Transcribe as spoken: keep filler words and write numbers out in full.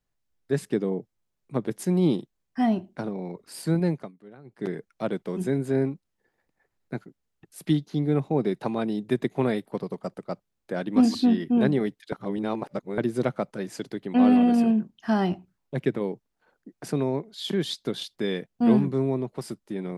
ですけど、まあ、別にはい。あの数年間ブランクあるとうん。全然なんかスピーキングの方でたまに出てこないこととかとかってありうん。うん。ますし、うん。何を言ってたかみんなまた分かりづらかったりする時うーもあるんですよ。ん。はい。だけど、その修士として論うん。文を残すっていうの